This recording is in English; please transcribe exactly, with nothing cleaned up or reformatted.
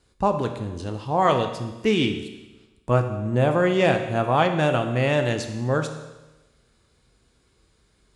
publicans and harlots and thieves, but never yet have I met a man as merciful.